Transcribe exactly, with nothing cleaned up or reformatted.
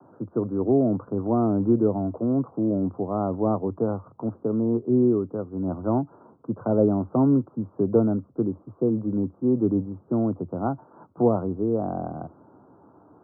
futur bureau, on prévoit un lieu de rencontre où on pourra avoir auteurs confirmés et auteurs émergents qui travaillent ensemble, qui se donnent un petit peu les ficelles du métier, de l'édition, et cetera, pour arriver à,